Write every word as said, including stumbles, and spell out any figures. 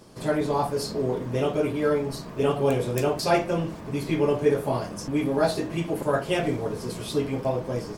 attorney's office, or they don't go to hearings, they don't go anywhere, so they don't cite them, these people don't pay their fines. We've arrested people for our camping ordinances for sleeping in public places.